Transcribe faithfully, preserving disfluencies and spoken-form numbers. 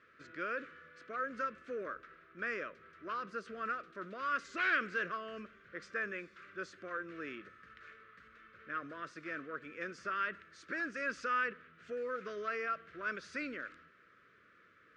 is good. Spartans up four. Mayo lobs this one up for Moss. Slams it home, extending the Spartan lead. Now Moss again working inside. Spins inside for the layup. Lima Senior